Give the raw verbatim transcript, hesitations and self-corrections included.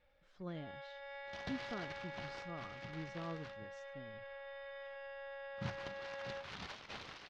Flash. He thought he foresaw the result of this thing.